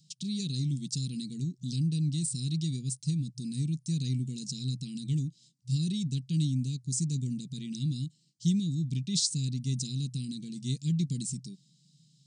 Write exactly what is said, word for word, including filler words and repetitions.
ರಾಷ್ಟ್ರೀಯ ರೈಲು ವಿಚಾರಣೆಗಳು, ಲಂಡನ್ಗೆ ಸಾರಿಗೆ ವ್ಯವಸ್ಥೆ ಮತ್ತು ನೈಋತ್ಯ ರೈಲುಗಳ ಜಾಲತಾಣಗಳು ಭಾರೀ ದಟ್ಟಣೆಯಿಂದ ಕುಸಿತಗೊಂಡ ಪರಿಣಾಮ ಹಿಮವು ಬ್ರಿಟಿಷ್ ಸಾರಿಗೆ ಜಾಲತಾಣಗಳಿಗೆ ಅಡ್ಡಿಪಡಿಸಿತು.